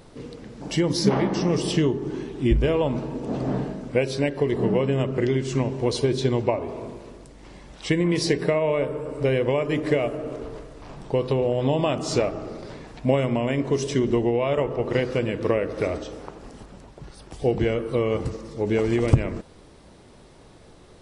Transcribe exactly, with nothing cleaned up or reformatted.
čijom se ličnošću i delom već nekoliko godina prilično posvećeno bavi. Čini mi se kao da je vladika gotovo onomad sa mojom malenkošću dogovarao pokretanje projekta obja, objavljivanja